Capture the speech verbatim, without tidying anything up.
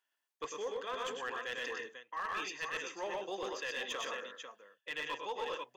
Before guns were invented, armies had to throw bullets at each other, and if a bullet